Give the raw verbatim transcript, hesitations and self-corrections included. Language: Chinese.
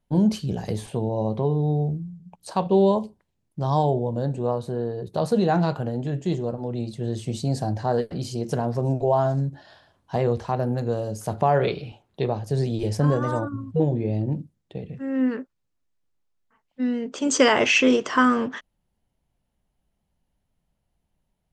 总体来说都差不多。然后我们主要是到斯里兰卡，可能就最主要的目的就是去欣赏它的一些自然风光，还有它的那个 safari，对吧？就是野生的那种哦，动物园。对对。嗯嗯，听起来是一趟